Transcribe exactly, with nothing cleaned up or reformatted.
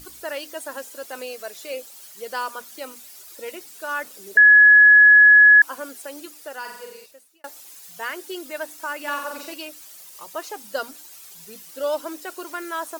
उत्तरैकसहस्रतमे वर्षे यदा मह्यं क्रेडिट् कार्ड् अहं संयुक्तराज्यदेशस्य बैंकिंग व्यवस्थायाः विषये अपशब्दं विद्रोहं च कुर्वन् आसम्।